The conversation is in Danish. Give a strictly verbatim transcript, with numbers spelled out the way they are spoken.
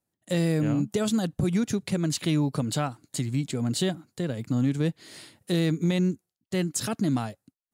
Øhm, ja. Det er jo sådan, at på YouTube kan man skrive kommentarer til de videoer, man ser. Det er der ikke noget nyt ved. Øhm, men den trettende maj,